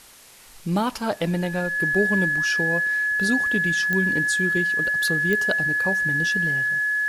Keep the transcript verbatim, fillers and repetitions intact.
Martha Emmenegger, geborene Buschor, besuchte die Schulen in Zürich und absolvierte eine kaufmännische Lehre.